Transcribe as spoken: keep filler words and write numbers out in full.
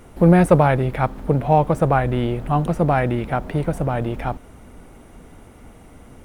คุณแม่สบายดีครับคุณพ่อก็สบายดีน้องก็สบายดีครับพี่ก็สบายดีครับ